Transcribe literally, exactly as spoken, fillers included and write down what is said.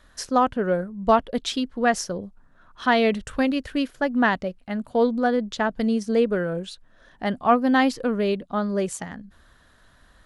Slaughterer bought a cheap vessel, hired twenty-three phlegmatic and cold-blooded Japanese laborers, and organized a raid on Laysan.